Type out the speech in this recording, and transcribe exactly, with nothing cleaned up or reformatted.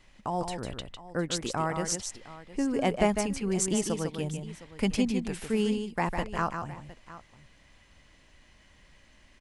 Alter it, urged the artist, who, advancing to his easel again, continued the free, rapid outline.